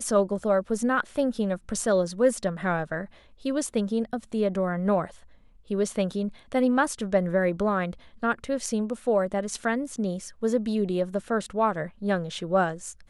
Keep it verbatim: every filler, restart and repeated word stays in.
Mister Oglethorpe was not thinking of Priscilla's wisdom, however. He was thinking of Theodora North. He was thinking that he must have been very blind not to have seen before that his friend's niece was a beauty of the first water, young as she was.